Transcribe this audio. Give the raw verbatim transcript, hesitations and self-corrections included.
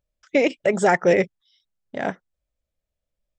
Exactly. Yeah.